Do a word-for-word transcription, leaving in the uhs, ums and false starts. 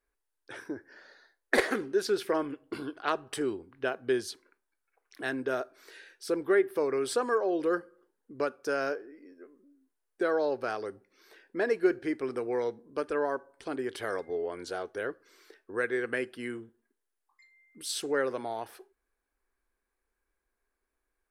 This is from obtu dot biz, and uh, some great photos. Some are older, but uh, they're all valid. Many good people in the world, but there are plenty of terrible ones out there, ready to make you swear them off.